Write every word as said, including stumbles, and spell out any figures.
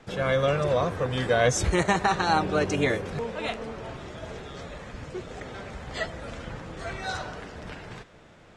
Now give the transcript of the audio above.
I learned a lot from you guys. I'm glad to hear it. Okay.